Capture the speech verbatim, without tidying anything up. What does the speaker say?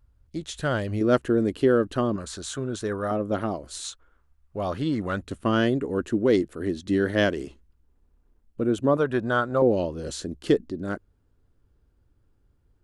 Each time he left her in the care of Thomas as soon as they were out of the house, while he went to find or to wait for his dear Hattie. But his mother did not know all this, and Kit did not